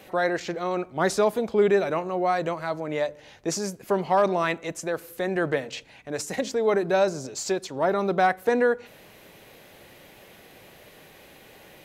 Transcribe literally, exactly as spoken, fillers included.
riders should own, myself included. I don't know why I don't have one yet. This is from Hardline. It's their fender bench. And essentially what it does is it sits right on the back fender.